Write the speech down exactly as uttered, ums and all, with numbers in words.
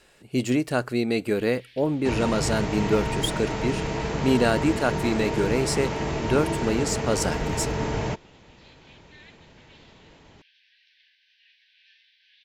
Hicri takvime göre on bir Ramazan bin dört yüz kırk bir, miladi takvime göre ise dört Mayıs Pazartesi.